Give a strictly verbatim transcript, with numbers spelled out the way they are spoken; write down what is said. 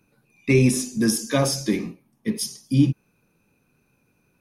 Tastes disgusting. It's eaten.